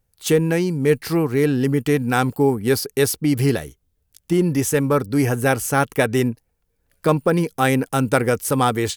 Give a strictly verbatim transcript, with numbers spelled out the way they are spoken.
Chennai metro rail limited नामको यस एसपिभीलाई तिन December दुई हजार सातका दिन कम्पनी ऐनअन्तर्गत समावेश